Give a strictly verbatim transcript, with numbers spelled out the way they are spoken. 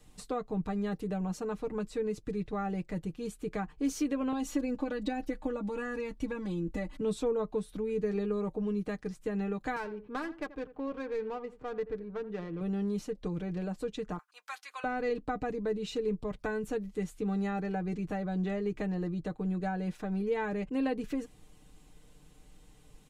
accompagnati da una sana formazione spirituale e catechistica, essi devono essere incoraggiati a collaborare attivamente, non solo a costruire le loro comunità cristiane locali, ma anche a percorrere nuove strade per il Vangelo in ogni settore della società. In particolare, il Papa ribadisce l'importanza di testimoniare la verità evangelica nella vita coniugale e familiare, nella difesa